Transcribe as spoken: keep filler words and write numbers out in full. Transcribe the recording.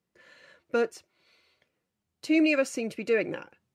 But too many of us seem to be doing that.